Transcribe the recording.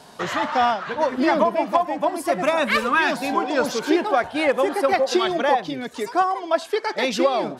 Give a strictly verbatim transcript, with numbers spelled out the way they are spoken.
Vem cá. Ô, Lindo, vamos, vem, vamos, vem, vamos ser breves, não é? Isso, Tem muito isso, mosquito fica, aqui, vamos ser um pouco mais breve. Um pouquinho aqui. Calma, mas fica quietinho. Hein, João?